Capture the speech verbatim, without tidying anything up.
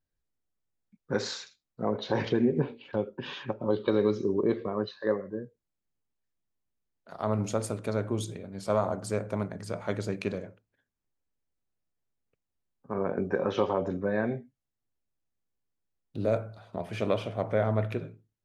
بس ما عملتش حاجة تانية. عملت كذا جزء ووقف ما عملتش حاجة بعدها. عمل مسلسل كذا جزء يعني سبع أجزاء تمن أجزاء حاجة زي كده يعني. آه، انت اشرف عبد الباقي يعني. لا ما فيش إلا أشرف عباية عمل كده.